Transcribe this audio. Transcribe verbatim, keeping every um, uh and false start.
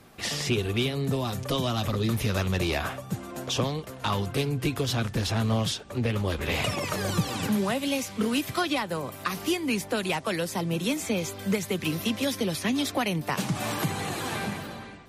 sirviendo a toda la provincia de Almería. Son auténticos artesanos del mueble. Muebles Ruiz Collado, haciendo historia con los almerienses desde principios de los años cuarenta.